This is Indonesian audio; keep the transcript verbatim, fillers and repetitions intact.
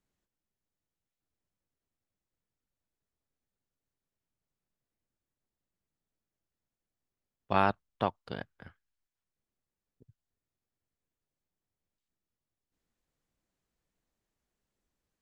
Patok ya.